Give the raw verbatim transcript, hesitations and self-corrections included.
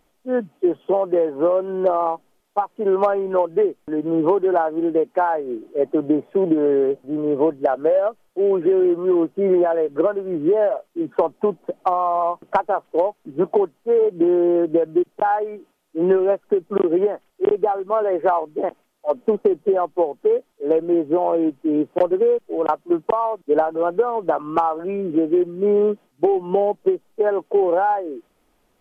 ce sont des zones euh, facilement inondées. Le niveau de la ville des Cayes est au-dessous de, du niveau de la mer. Pour Jérémie aussi, il y a les grandes rivières, ils sont toutes en catastrophe. Du côté de, des bétails, il ne reste plus rien. Et également les jardins ont tous été emportés. Les maisons ont été effondrées pour la plupart de la grandeur. Dame Marie, Jérémie, Beaumont, Pestel, Corail,